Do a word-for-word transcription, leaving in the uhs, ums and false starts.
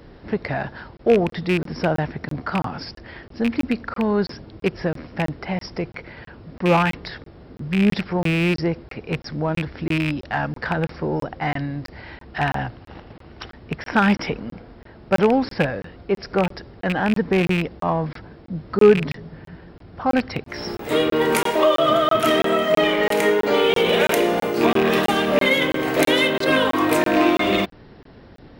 Africa, or to do with the South African cast, simply because it's a fantastic, bright, beautiful music. It's wonderfully um, colourful and uh, exciting, but also it's got an underbelly of good politics.